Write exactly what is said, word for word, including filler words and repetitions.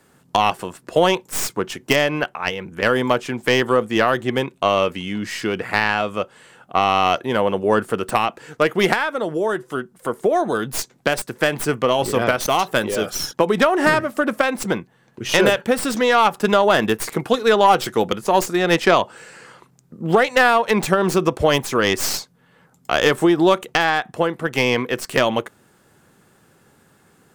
off of points, which again, I am very much in favor of the argument of you should have, uh, you know, an award for the top. Like we have an award for, for forwards, best defensive, but also yes. best offensive, yes. but we don't have it for defensemen. And that pisses me off to no end. It's completely illogical, but it's also the N H L. Right now, in terms of the points race, uh, if we look at point per game, it's Cale Makar.